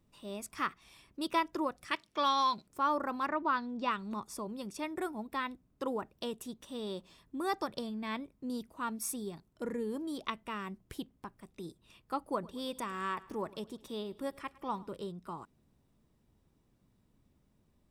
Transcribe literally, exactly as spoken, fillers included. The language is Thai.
test ค่ะมีการตรวจคัดกรองเฝ้าระมัดระวังอย่างเหมาะสมอย่างเช่นเรื่องของการตรวจ เอ ที เค เมื่อตนเองนั้นมีความเสี่ยงหรือมีอาการผิดปกติก็ควรที่จะตรวจ เอ ที เค เพื่อคัดกรองตัวเองก่อน